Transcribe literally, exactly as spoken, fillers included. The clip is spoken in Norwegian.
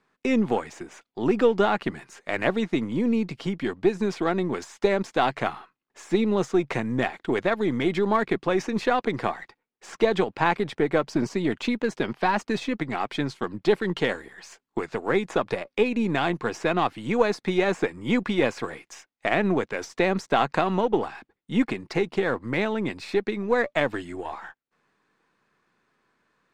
Invoices, legal documents, and everything you need to keep your business running with Stamps dot com. Seamlessly connect with every major marketplace and shopping cart. Schedule package pickups and see your cheapest and fastest shipping options from different carriers, with rates up to eighty-nine percent off U S P S and U P S rates. And with the Stamps dot com mobile app, you can take care of mailing and shipping wherever you are.